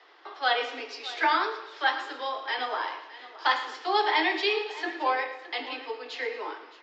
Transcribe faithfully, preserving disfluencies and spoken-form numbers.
Pilates makes you strong, flexible, and alive. Class is full of energy, support, and people who cheer you on.